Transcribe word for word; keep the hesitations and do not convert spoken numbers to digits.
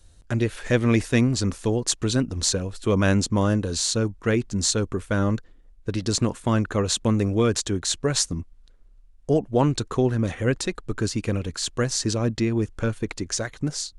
And if heavenly things and thoughts present themselves to a man's mind as so great and so profound that he does not find corresponding words to express them, ought one to call him a heretic because he cannot express his idea with perfect exactness?